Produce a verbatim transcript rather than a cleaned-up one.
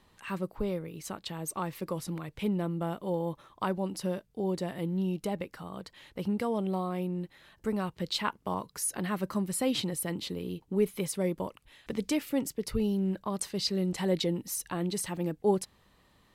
have a query such as I've forgotten my PIN number or I want to order a new debit card, they can go online, bring up a chat box and have a conversation essentially with this robot. But the difference between artificial intelligence and just having a auto